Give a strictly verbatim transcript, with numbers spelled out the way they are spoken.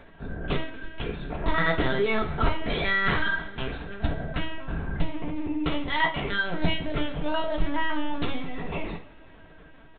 I know you fuck me out. I got no reason to throw this out.